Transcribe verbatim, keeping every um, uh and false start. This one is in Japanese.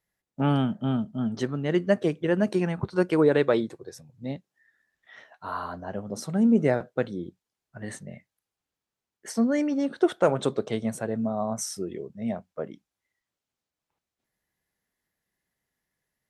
うんうんうん。自分でやりなきゃやらなきゃいけないことだけをやればいいってことですもんね。ああ、なるほど。その意味でやっぱり、あれですね。その意味でいくと負担もちょっと軽減されますよね、やっぱり。